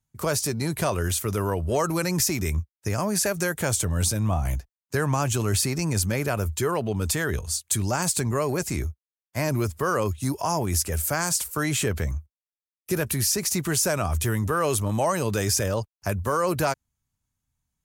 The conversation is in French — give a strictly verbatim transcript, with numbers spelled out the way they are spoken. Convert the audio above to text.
Requested new colors for their award-winning seating, they always have their customers in mind. Their modular seating is made out of durable materials to last and grow with you. And with Burrow, you always get fast, free shipping. Get up to sixty percent off during Burrow's Memorial Day sale at burrow dot com.